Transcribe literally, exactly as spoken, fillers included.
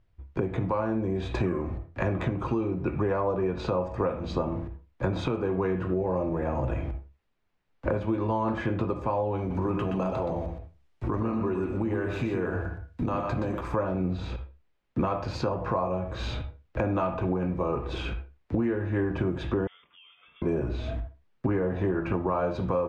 They combine these two and conclude that reality itself threatens them, and so they wage war on reality. As we launch into the following brutal metal, remember that we are here not to make friends, not to sell products, and not to win votes. We are here to experience what it is. We are here to rise above